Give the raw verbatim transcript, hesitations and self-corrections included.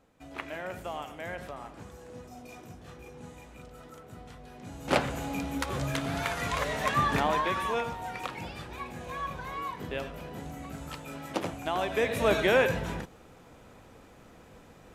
Marathon, marathon. Nollie big flip. Yep. Nollie big flip, good.